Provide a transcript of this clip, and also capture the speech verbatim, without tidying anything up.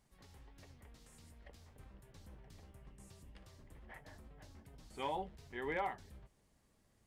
So here we are.